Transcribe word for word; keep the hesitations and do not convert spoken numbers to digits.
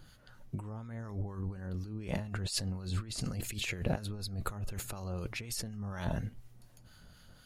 Grommair Award winner Louis Andriessen was recently featured, as was MacArthur Fellow Jason Moran.